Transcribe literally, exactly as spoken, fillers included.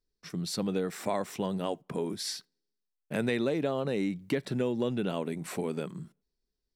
from some of their far-flung outposts, and they laid on a get-to-know London outing for them.